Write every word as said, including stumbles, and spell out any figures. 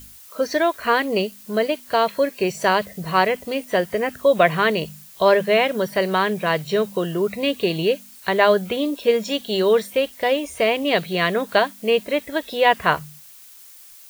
खुसरो खान ने मलिक काफूर के साथ भारत में सल्तनत को बढ़ाने और गैर मुसलमान राज्यों को लूटने के लिए अलाउद्दीन खिलजी की ओर से कई सैन्य अभियानों का नेतृत्व किया था।